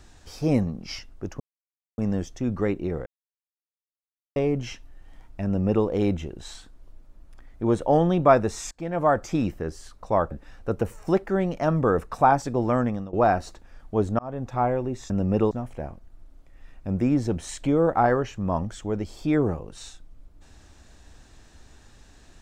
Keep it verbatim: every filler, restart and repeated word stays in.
hinge between those two great eras, the Age and the Middle Ages. It was only by the skin of our teeth, as Clark, that the flickering ember of classical learning in the West was not entirely in the middle snuffed out. And these obscure Irish monks were the heroes